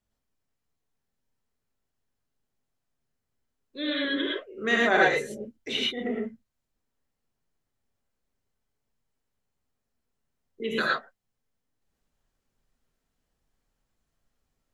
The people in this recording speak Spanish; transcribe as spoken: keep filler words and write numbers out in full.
Mm, me parece. Listo.